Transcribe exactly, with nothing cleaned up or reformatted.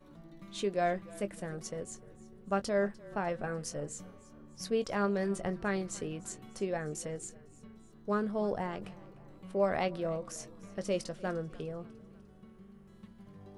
Sugar, six ounces. Butter, five ounces. Sweet almonds and pine seeds, two ounces. One whole egg. Four egg yolks. A taste of lemon peel.